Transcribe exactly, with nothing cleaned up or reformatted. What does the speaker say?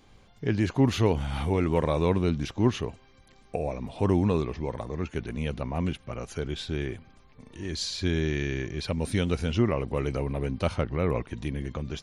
El discurso o el borrador del discurso, o a lo mejor uno de los borradores que tenía Tamames para hacer ese, ese esa moción de censura, a la cual le da una ventaja, claro, al que tiene que contestar